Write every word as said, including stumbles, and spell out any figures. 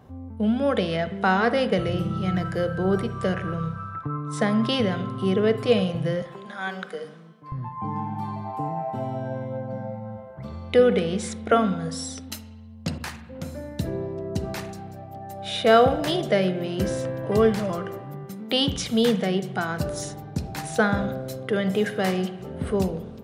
உம்முடைய பாதைகளை எனக்கு போதித்தருளும். சங்கீதம் இருபத்தி ஐந்து நான்கு. Today's promise. Show me thy ways, O Lord, teach me thy paths. Psalm twenty-five four.